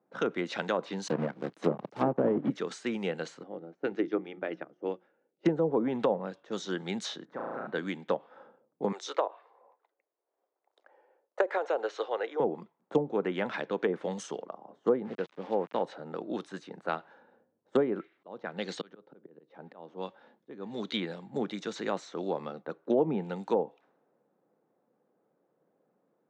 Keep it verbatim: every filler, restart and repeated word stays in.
特别强调精神两个字啊。他在一九四一年的时候呢，甚至也就明白讲说，性生活运动呢就是名词较大的运动。我们知道，在抗战的时候呢，因为我们中国的沿海都被封锁了，所以那个时候造成了物资紧张。所以老蒋那个时候就特别的强调说，这个目的呢，目的就是要使我们的国民能够